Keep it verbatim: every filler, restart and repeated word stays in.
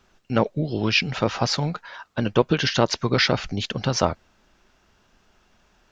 nauruischen Verfassung eine doppelte Staatsbürgerschaft nicht untersagt.